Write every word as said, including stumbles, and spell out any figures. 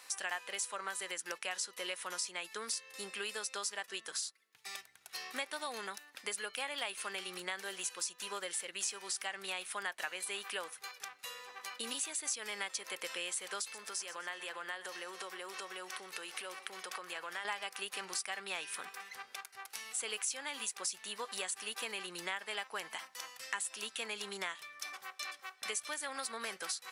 mostrará tres formas de desbloquear su teléfono sin iTunes, incluidos dos gratuitos. Método uno. Desbloquear el iPhone eliminando el dispositivo del servicio Buscar mi iPhone a través de iCloud. Inicia sesión en h t t p s dos puntos diagonal diagonal w w w punto icloud punto com diagonal haga clic en Buscar mi iPhone. Selecciona el dispositivo y haz clic en Eliminar de la cuenta. Haz clic en Eliminar. Después de unos momentos,